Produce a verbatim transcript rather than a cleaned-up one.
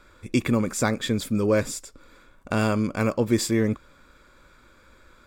economic sanctions from the West, um, and obviously are in